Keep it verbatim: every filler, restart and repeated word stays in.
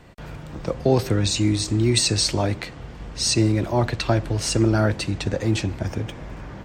The authors use neusis like, seeing an archetypal similarity to the ancient method.